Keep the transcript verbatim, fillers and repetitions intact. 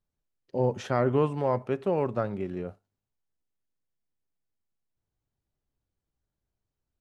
O şargoz muhabbeti oradan geliyor.